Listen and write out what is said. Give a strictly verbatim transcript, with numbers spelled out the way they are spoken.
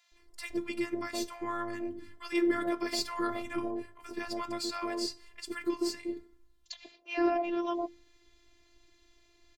take the weekend by storm and really America by storm, you know, over the past month or so. It's it's pretty cool to see. Yeah, I mean, I love